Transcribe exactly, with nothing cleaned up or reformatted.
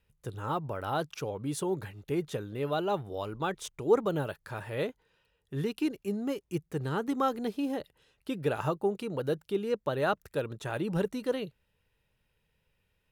इतना बड़ा चौबीसों घंटे चलने वाला वॉलमार्ट स्टोर बना रखा है, लेकिन इनमें इतना दिमाग नहीं है कि ग्राहकों की मदद के लिए पर्याप्त कर्मचारी भर्ती करें।